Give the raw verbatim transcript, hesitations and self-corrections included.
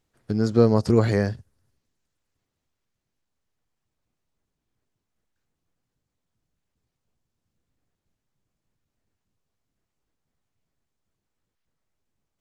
بالنسبة لمطروح يعني.